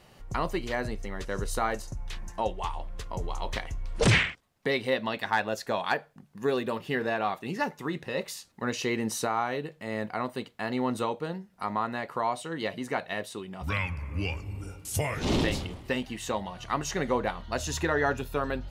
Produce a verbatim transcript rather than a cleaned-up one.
I don't think he has anything right there besides... Oh, wow. Oh, wow. Okay. Big hit, Micah Hyde. Let's go. I really don't hear that often. He's got three picks. We're going to shade inside, and I don't think anyone's open. I'm on that crosser. Yeah, he's got absolutely nothing. Round one. Fight. Thank you. Thank you so much. I'm just going to go down. Let's just get our yards with Thurman.